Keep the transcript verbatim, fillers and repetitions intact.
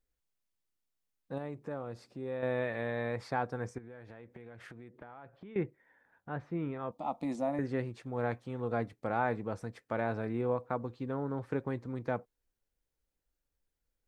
É, então, acho que é, é chato, né, você viajar e pegar chuva e tal. Aqui, assim, ó, apesar, né, de a gente morar aqui em lugar de praia, de bastante praias ali, eu acabo que não, não frequento muita